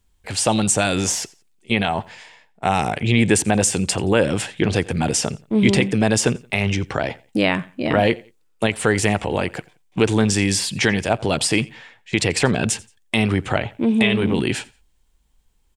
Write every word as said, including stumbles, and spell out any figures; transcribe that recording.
If someone says, you know, uh, you need this medicine to live, you don't take the medicine. Mm-hmm. You take the medicine and you pray. Yeah. Yeah. Right. Like, for example, like with Lindsay's journey with epilepsy, she takes her meds and we pray mm-hmm. and we believe.